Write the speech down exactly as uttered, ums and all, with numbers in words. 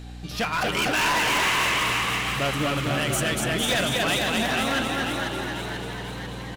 Charlie Money! About to run the next, next, next. You got a fight on that one?